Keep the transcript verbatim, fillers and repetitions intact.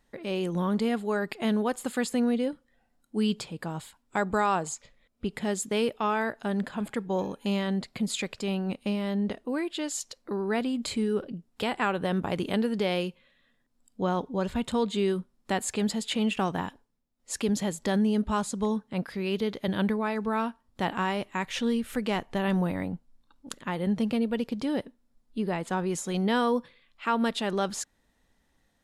A long day of work, and what's the first thing we do? We take off our bras because they are uncomfortable and constricting, and we're just ready to get out of them by the end of the day. Well, what if I told you that Skims has changed all that? Skims has done the impossible and created an underwire bra that I actually forget that I'm wearing. I didn't think anybody could do it. You guys obviously know how much I love Skims.